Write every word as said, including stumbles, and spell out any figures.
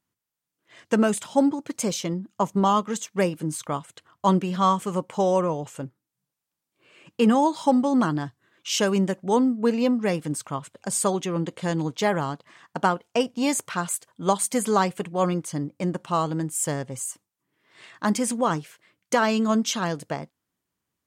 The most humble petition of Margaret Ravenscroft on behalf of a poor orphan. In all humble manner, showing that one William Ravenscroft, a soldier under Colonel Gerard, about eight years past lost his life at Warrington in the Parliament service, and his wife dying on childbed,